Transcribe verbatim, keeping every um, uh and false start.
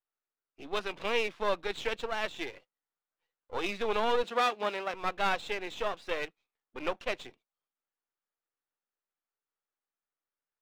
He wasn't playing for a good stretch of last year. Or he's doing all this route running like my guy Shannon Sharp said, but no catching.